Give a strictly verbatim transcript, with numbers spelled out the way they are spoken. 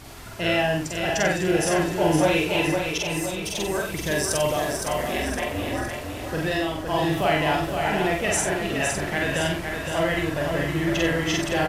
And I tried to do it its own, own way, and way, and way to work because it's all about it's all about. But then I'll, I'll find out. I mean, I guess I think that's kind of done already with like the new generation job.